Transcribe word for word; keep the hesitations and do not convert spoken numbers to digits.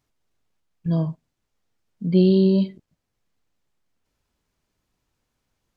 No, di...